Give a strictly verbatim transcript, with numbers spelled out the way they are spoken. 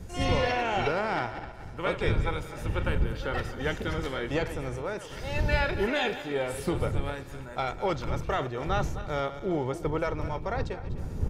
Да. Давайте зараз запитайте ще раз, як це називається? Як це називається? Інерція. Інерція. Супер. А, отже, насправді, у нас е, у вестибулярному апараті